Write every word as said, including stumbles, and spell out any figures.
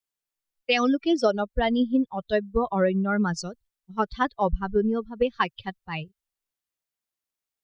তেওঁলোকে জনপ্ৰাণীহীন অটব্য অৰণ্যৰ মাজত হঠাৎ অভাৱনীয়ভাৱে সাক্ষাৎ পায়।